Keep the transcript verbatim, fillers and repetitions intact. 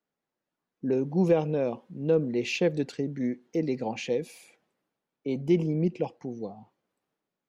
Le gouverneur nomme les chefs de tribu et les grands chefs, et délimite leurs pouvoirs.